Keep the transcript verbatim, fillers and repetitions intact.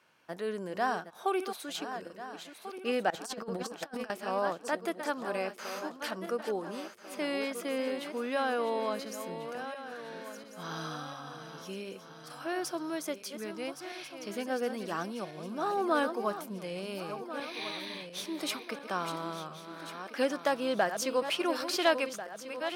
나르느라 허리도 쑤시고요. 일 마치고 목욕탕 가서 따뜻한 물에 푹 담그고 오니 슬슬 졸려요 하셨습니다. 와, 이게 설 선물 세트면은 제 생각에는 양이 어마어마할 것 같은데 힘드셨겠다. 그래도 딱 일 마치고 피로 확실하게